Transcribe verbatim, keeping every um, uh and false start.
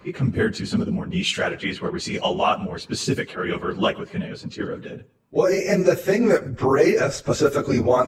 compared to some of the more niche strategies where we see a lot more specific carryover, like with Kineos and Tiro did. Well, and the thing that Brea specifically wants